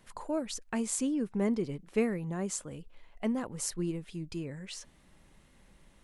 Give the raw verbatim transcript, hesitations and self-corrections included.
Of course, I see you've mended it very nicely, and that was sweet of you, dears.